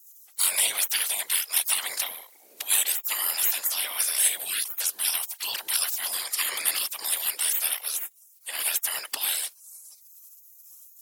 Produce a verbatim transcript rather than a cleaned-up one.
And he was talking about not having to wait his turn, essentially. It was, he watched his brother, older brother for a long time, and then ultimately one day said it was, you know, his turn to play.